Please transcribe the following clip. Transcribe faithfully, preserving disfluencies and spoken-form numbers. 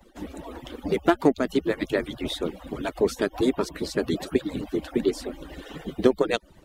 n'est pas compatible avec la vie du sol. On l'a constaté parce que ça détruit, détruit les sols. Donc on est